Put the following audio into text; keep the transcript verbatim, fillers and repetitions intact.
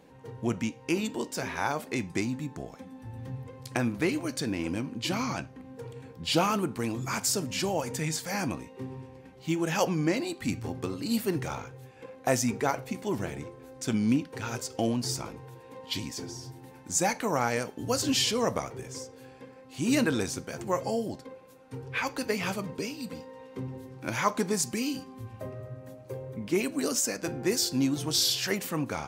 would be able to have a baby boy, and they were to name him John. John would bring lots of joy to his family. He would help many people believe in God as he got people ready to meet God's own son, Jesus. Zechariah wasn't sure about this. He and Elizabeth were old. How could they have a baby? How could this be? Gabriel said that this news was straight from God.